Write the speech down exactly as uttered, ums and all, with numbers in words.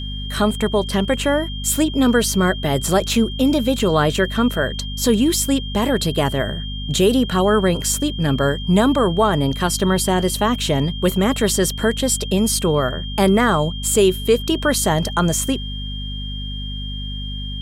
Comfortable temperature? Sleep Number smart beds let you individualize your comfort, so you sleep better together. J D Power ranks Sleep Number number one in customer satisfaction with mattresses purchased in-store. And now, save fifty percent on the Sleep